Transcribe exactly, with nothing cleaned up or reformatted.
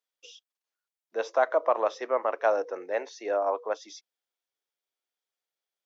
Destaca per la seva marcada tendència al classicisme.